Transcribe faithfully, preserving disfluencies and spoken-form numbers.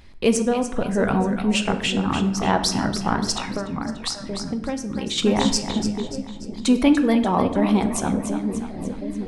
Isabel put her own construction on his absent replies to her remarks, and presently she asked him, "Do you think Lynde Oliver handsome?"